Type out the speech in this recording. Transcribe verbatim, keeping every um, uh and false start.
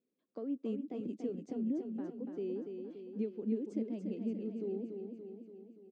có uy tín tại thị trường trong nước và quốc tế. Nhiều phụ nữ trở thành nghệ nhân ưu tú.